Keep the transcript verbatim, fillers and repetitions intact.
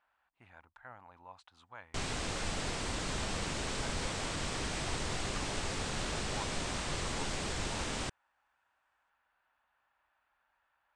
He had apparently lost his way.